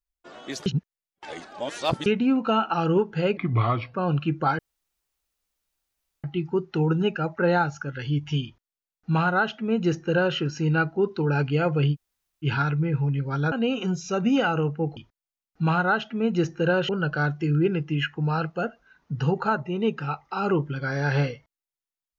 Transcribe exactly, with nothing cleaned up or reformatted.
JDU का आरोप है कि भाजपा उनकी पार्टी को तोड़ने का प्रयास कर रही थी। महाराष्ट्र में जिस तरह शिवसेना को तोड़ा गया वही बिहार में होने वाला ने इन सभी आरोपों को महाराष्ट्र में जिस तरह को नकारते हुए नीतीश कुमार पर धोखा देने का आरोप लगाया है।